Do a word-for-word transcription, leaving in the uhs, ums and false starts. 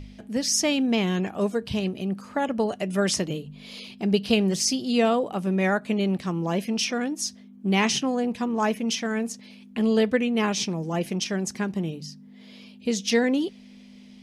This same man overcame incredible adversity and became the C E O of American Income Life Insurance, National Income Life Insurance, and Liberty National Life Insurance Companies. His journey